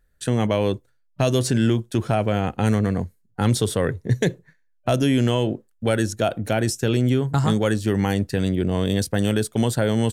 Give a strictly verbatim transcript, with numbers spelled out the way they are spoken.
about how does it look to have a, ah, no, no, no, I'm so sorry. How do you know what is God, God is telling you uh-huh. and what is your mind telling you? ¿No? En español es cómo sabemos